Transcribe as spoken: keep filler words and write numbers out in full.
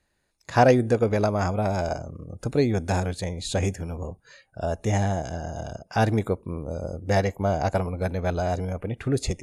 खारा युद्धको बेलामा हाम्रा थुप्रै योद्धाहरू चाहिँ शहीद हुनुभयो। त्यहाँ आर्मीको ब्यारेकमा आक्रमण गर्ने बेला आर्मीमा पनि ठुलो क्षति